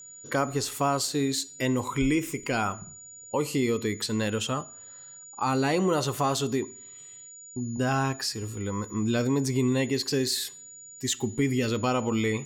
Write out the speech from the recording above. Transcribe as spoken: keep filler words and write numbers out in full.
κάποιες φάσεις ενοχλήθηκα, όχι ότι ξενέρωσα, αλλά ήμουνα σε φάση ότι εντάξει ρε φίλε, δηλαδή με τις γυναίκες ξέρεις, τις σκουπίδιαζε πάρα πολύ